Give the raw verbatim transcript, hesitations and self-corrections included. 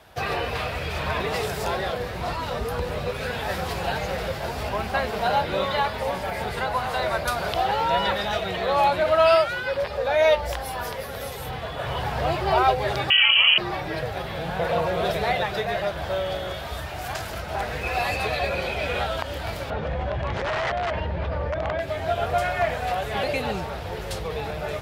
कौन सा दूसरा कौन सा है बताओ ना। आगे बढ़ो।